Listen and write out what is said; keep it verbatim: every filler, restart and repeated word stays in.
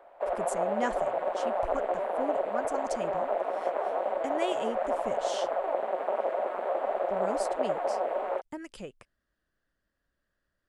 He could say nothing. She put the food at once on the table, and they ate the fish, the roast meat, and the cake.